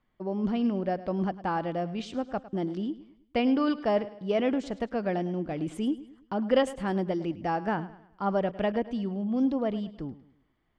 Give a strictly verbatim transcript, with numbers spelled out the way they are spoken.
ಒಂಬೈನೂರ ತೊಂಬತ್ತಾರರ ವಿಶ್ವಕಪ್ನಲ್ಲಿ ತೆಂಡೂಲ್ಕರ್ ಎರಡು ಶತಕಗಳನ್ನು ಗಳಿಸಿ ಅಗ್ರಸ್ಥಾನದಲ್ಲಿದ್ದಾಗ ಅವರ ಪ್ರಗತಿಯು ಮುಂದುವರಿಯಿತು.